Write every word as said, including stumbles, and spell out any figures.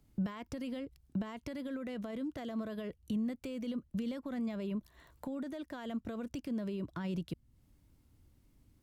ബാറ്ററികൾ ബാറ്ററികളുടെ വരും തലമുറകൾ ഇന്നത്തേതിലും വില കുറഞ്ഞവയും കൂടുതൽ കാലം പ്രവർത്തിക്കുന്നവയും ആയിരിക്കും.